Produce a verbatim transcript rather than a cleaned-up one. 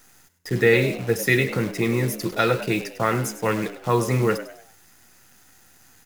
Today, the city continues to allocate funds for housing restoration.